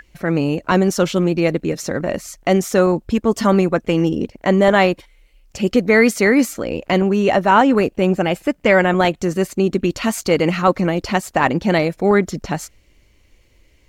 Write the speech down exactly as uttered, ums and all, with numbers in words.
for me. I'm in social media to be of service. And so people tell me what they need. And then I take it very seriously and we evaluate things. And I sit there and I'm like, does this need to be tested? And how can I test that? And can I afford to test?